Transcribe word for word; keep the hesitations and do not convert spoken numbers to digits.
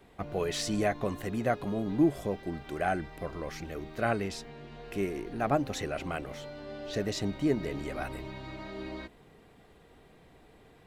La poesía concebida como un lujo cultural por los neutrales que, lavándose las manos, se desentienden y evaden.